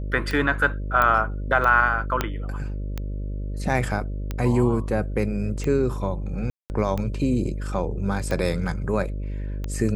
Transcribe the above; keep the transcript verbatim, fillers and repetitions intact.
เป็นชื่อนักแสเอ่อดาราเกาหลีเหรอใช่ครับอาอ๋อยุจะเป็นชื่อของนักร้องที่เขามาแสดงหนังด้วยซึ่ง